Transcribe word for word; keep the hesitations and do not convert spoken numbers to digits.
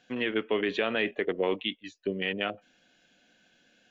niewypowiedzianej trwogi i zdumienia.